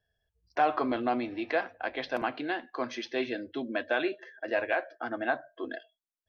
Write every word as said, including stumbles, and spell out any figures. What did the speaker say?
Tal com el nom indica, aquesta màquina consisteix en tub metàl·lic allargat anomenat túnel.